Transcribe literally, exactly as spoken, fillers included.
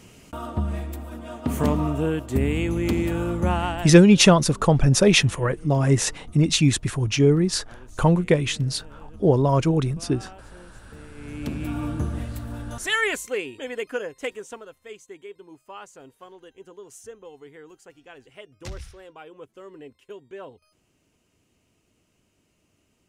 From the day we arrived. His only chance of compensation for it lies in its use before juries, congregations, or large audiences. Seriously! Maybe they could have taken some of the face they gave to Mufasa and funneled it into little Simba over here. Looks like he got his head door slammed by Uma Thurman and Kill Bill.